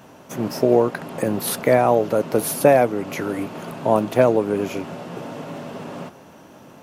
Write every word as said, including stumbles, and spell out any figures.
Fork and scowled at the savagery on television.